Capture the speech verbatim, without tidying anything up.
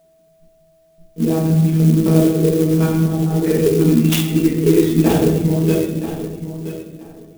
La